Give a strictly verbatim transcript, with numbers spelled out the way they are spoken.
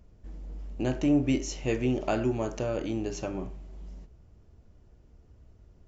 Nothing Beats having Alu Matar in The Summer